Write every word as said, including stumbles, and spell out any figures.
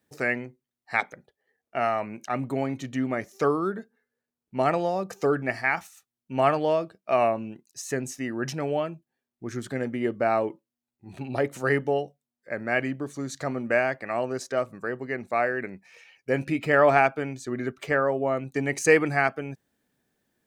thing happened. Um, I'm going to do my third monologue, third and a half monologue um, since the original one, which was going to be about Mike Vrabel and Matt Eberflus coming back and all this stuff and Vrabel getting fired. And then Pete Carroll happened. So we did a Carroll one. Then Nick Saban happened.